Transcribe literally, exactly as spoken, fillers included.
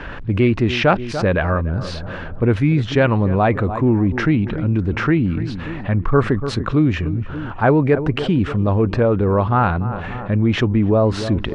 "The gate is shut," said Aramis, "but if these gentlemen like a cool retreat under the trees and perfect seclusion, I will get the key from the Hôtel de Rohan, and we shall be well suited."